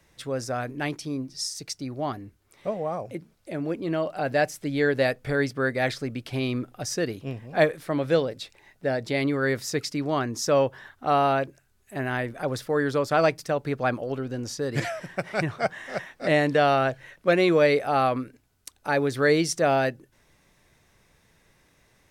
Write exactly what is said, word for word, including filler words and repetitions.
which was uh, nineteen sixty-one. Oh, wow. It, and, what, you know, uh, that's the year that Perrysburg actually became a city mm-hmm. uh, from a village, the January of sixty-one. So, uh, and I, I was four years old, so I like to tell people I'm older than the city. you know? And, uh, but anyway, um, I was raised uh,